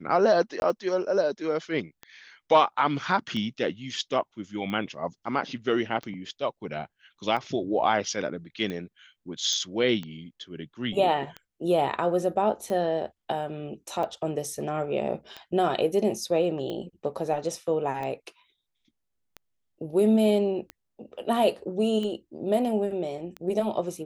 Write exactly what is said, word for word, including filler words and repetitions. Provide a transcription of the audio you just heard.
I'll let her do, I'll do, I'll let her do her thing. But I'm happy that you stuck with your mantra. I've, I'm actually very happy you stuck with that, because I thought what I said at the beginning would sway you to a degree. Yeah, yeah. I was about to um, touch on this scenario. No, it didn't sway me, because I just feel like women, like we, men and women, we don't obviously